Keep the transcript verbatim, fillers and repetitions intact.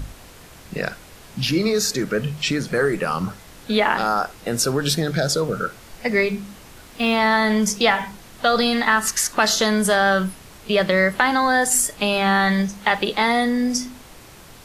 Yeah. Jeannie is stupid. She is very dumb. Yeah. Uh, and so we're just going to pass over her. Agreed. And, yeah, Belding asks questions of the other finalists, and at the end,